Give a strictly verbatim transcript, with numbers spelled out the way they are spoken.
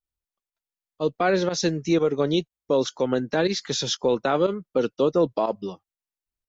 El pare es va sentir avergonyit pels comentaris que s'escoltaven per tot el poble.